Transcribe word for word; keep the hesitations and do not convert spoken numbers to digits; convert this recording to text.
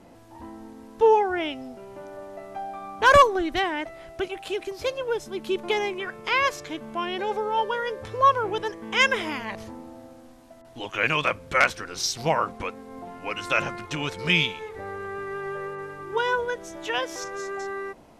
Boring. Not only that, but you can continuously keep getting your ass kicked by an overall-wearing plumber with an M-hat. Look, I know that bastard is smart, but what does that have to do with me? Well, it's just...